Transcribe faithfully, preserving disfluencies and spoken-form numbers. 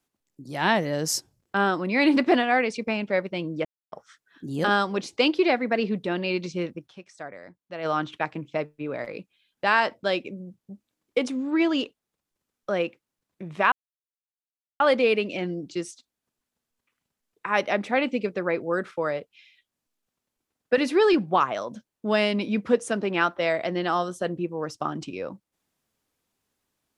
Yeah, it is. Uh, when you're an independent artist, you're paying for everything yourself. Yep. Um, which thank you to everybody who donated to the Kickstarter that I launched back in February. That like, it's really like val- validating and just, I, I'm trying to think of the right word for it, but it's really wild when you put something out there and then all of a sudden people respond to you.